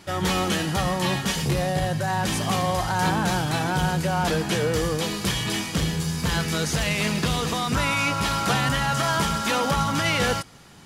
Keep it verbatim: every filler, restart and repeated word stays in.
I'm running home, yeah, that's all I gotta do. And the same goes for me.